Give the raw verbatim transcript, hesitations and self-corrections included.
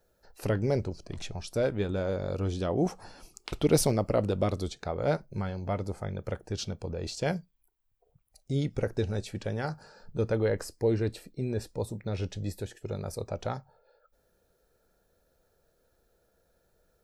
fragmentów w tej książce, wiele rozdziałów, które są naprawdę bardzo ciekawe, mają bardzo fajne, praktyczne podejście i praktyczne ćwiczenia do tego, jak spojrzeć w inny sposób na rzeczywistość, która nas otacza.